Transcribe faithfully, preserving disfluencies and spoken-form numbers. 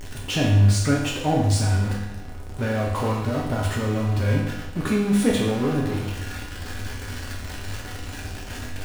Chains stretched on the sand. They are coiled up after a long day, looking fitter already.